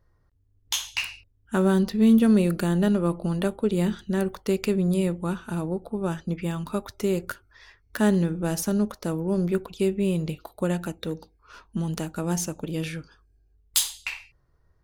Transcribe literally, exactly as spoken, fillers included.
Abantu baingi omu Uganda nibakunda kurya nari kuteeka ebinyeebwa ahabw'okuba nibyanguha kuteeka kandi nibibaasa n'okutaburwa omu by'okurya ebindi kukora akatogo omuntu akabaasa kurya juba.